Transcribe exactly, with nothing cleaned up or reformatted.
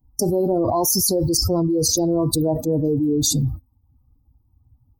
Acevedo also served as Colombia's General Director of Aviation.